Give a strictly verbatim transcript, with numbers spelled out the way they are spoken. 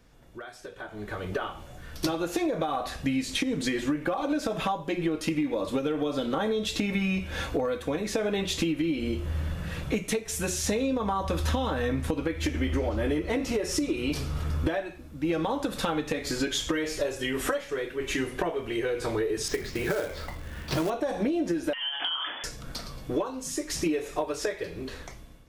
Raster pattern coming down. Now the thing about these tubes is, regardless of how big your T V was, whether it was a nine inch T V or a twenty-seven inch T V, it takes the same amount of time for the picture to be drawn. And in N T S C, that the amount of time it takes is expressed as the refresh rate, which you've probably heard somewhere is sixty hertz. And what that means is that one sixtieth of a second